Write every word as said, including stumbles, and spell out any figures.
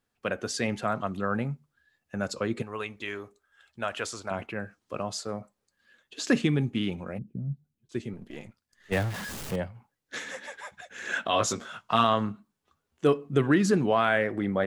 but at the same time, I'm learning. And that's all you can really do, not just as an actor, but also just a human being, right? It's a human being. Yeah, yeah. Awesome. Um, the the reason why we might